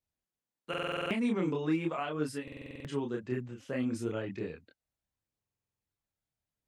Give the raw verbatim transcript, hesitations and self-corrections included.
I can't even believe I was an individual that did the things that I did.